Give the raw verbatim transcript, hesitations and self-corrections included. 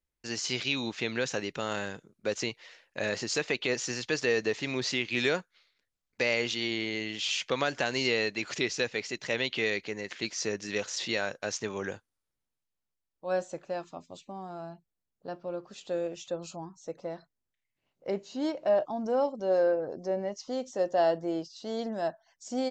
de séries ou films-là, ça dépend. Euh, ben, tu sais, euh, c'est ça, fait que ces espèces de, de films ou séries-là, ben, j'ai, je suis pas mal tanné euh, d'écouter ça, fait que c'est très bien que, que Netflix se diversifie à, à ce niveau-là. Ouais, c'est clair. Enfin, franchement, euh, là, pour le coup, je te, je te rejoins, c'est clair. Et puis, euh, en dehors de, de Netflix, tu as des films. Si